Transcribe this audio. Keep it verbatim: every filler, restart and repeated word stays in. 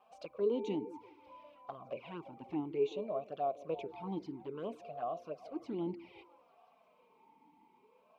religions. On behalf of the Foundation Orthodox Metropolitan de Maskinois of Switzerland,